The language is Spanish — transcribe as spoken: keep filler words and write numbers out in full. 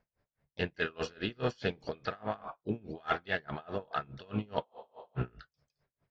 Entre los heridos se encontraba un guardia llamado Antonio O'Hagan.